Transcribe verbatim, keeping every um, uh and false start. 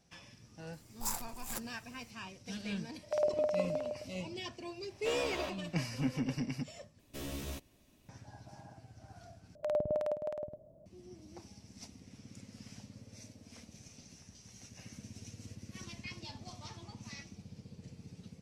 เออพอเขาหันหน้าไปให้ถ่ายเต็มๆนั่นหันหน้าตรงไม่พี่